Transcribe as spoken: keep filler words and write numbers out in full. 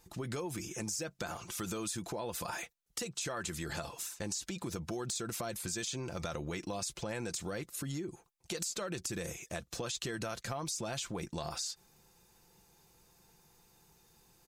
Wegovy and Zepbound for those who qualify. Take charge of your health and speak with a board-certified physician about a weight loss plan that's right for you. Get started today at plushcare.com slash weight loss.